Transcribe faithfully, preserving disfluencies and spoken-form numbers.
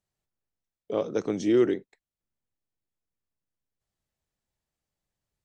اه ده conjuring.